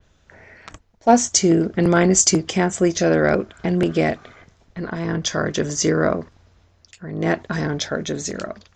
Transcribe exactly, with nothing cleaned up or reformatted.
Plus two and minus two cancel each other out, and we get an ion charge of zero, or net ion charge of zero.